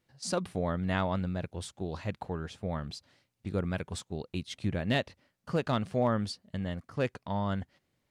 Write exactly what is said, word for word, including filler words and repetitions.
subforum now on the Medical School headquarters forums. If you go to medical school h q dot net, click on forums, and then click on